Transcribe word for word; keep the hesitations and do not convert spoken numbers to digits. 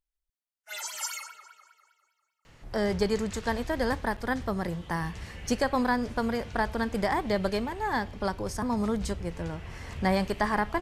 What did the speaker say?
Jadi rujukan itu adalah peraturan pemerintah. Jika pemeran, pemer, peraturan tidak ada, bagaimana pelaku usaha mau merujuk gitu loh. Nah, yang kita harapkan